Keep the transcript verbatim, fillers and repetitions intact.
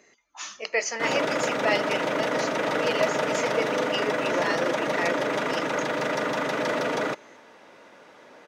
El personaje principal de algunas de sus novelas es el detective privado Ricardo Pinto.